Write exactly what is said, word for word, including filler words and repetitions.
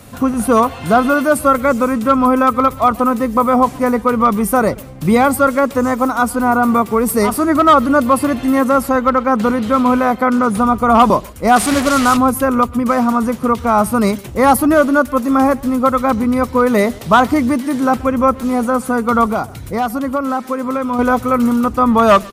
খুজিছো যাৰ জৰিয়তে চৰকাৰ দৰিদ্ৰ মহিলাসকলক অৰ্থনৈতিকভাৱে শক্তিশালী কৰিব বিচাৰে। বিহাৰ চৰকাৰে তেনে এখন আঁচনি আৰম্ভ কৰিছে। আঁচনিখনৰ অধীনত বছৰি তিনি হাজাৰ ছয়শ টকা দৰিদ্ৰ মহিলা একাউণ্টত জমা কৰা হ'ব। এই আঁচনিখনৰ নাম হৈছে লক্ষ্মীবাই সামাজিক সুৰক্ষা আঁচনি। এই আঁচনিৰ অধীনত প্ৰতিমাহে তিনিশ টকা বিনিয়োগ কৰিলে বাৰ্ষিক ভিত্তিত লাভ কৰিব তিনি হাজাৰ ছয়শ টকা। এই আঁচনিখন লাভ কৰিবলৈ মহিলাসকলৰ নিম্নতম বয়স